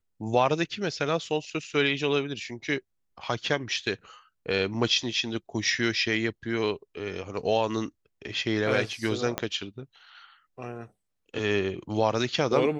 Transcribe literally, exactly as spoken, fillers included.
VAR'daki mesela son söz söyleyici olabilir. Çünkü hakem işte e, maçın içinde koşuyor, şey yapıyor. E, hani o anın e, şeyle Evet belki gözden sıra. kaçırdı. Aynen. E, VAR'daki adam Doğru